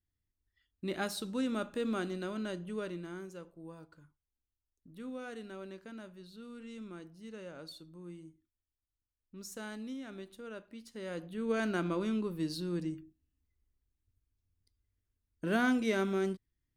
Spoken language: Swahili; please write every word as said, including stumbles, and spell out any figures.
Ni asubuhi mapema, ninaona jua linaanza kuwaka. Jua linaonekana vizuri majira ya asubuhi. Msanii amechora picha ya jua na mawingu vizuri. Rangi ya manjano